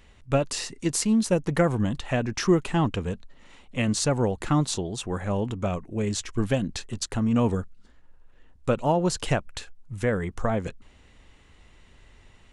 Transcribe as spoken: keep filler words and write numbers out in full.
But it seems that the government had a true account of it, and several councils were held about ways to prevent its coming over. But all was kept very private.